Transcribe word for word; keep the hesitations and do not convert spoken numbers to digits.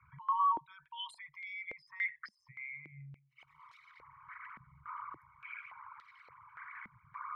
Molto positivi sexy.